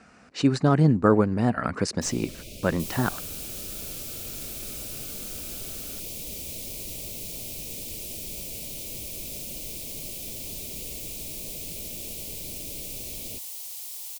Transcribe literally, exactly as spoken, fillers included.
She was not in Berwin Manor on Christmas Eve, but in town.